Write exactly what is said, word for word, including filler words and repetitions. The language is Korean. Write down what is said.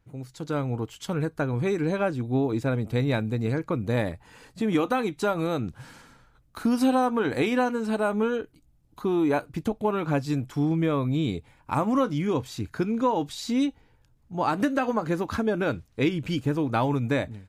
공수처장으로 추천을 했다 그럼 회의를 해가지고 이 사람이 되니 안 되니 할 건데 지금 여당 입장은 그 사람을 A라는 사람을 그 비토권을 가진 두 명이 아무런 이유 없이 근거 없이 뭐 안 된다고만 계속 하면은 A, B 계속 나오는데 네.